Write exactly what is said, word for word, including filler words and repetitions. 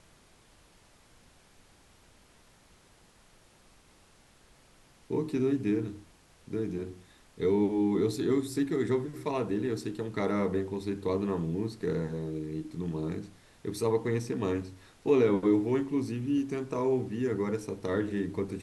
Pô, que doideira. Que doideira. Eu, eu, sei- eu sei que eu já ouvi falar dele, eu sei que é um cara bem conceituado na música é, e tudo mais. Eu precisava conhecer mais. Pô, Léo, eu vou inclusive tentar ouvir agora essa tarde, enquanto